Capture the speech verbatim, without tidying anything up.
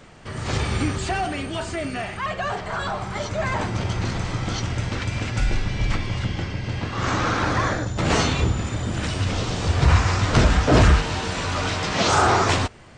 You tell me what's in there! I don't know! I swear!